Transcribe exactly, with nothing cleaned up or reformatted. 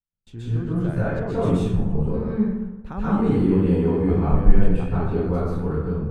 其实都是在教育系统工作的，他们也有点犹豫哈，不愿意去打这个官司或者更